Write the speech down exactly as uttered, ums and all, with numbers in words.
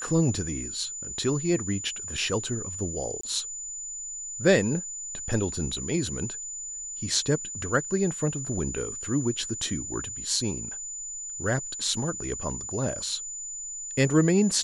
clung to these until he had reached the shelter of the walls. Then, to Pendleton's amazement, he stepped directly in front of the window through which the two were to be seen, rapped smartly upon the glass, and remained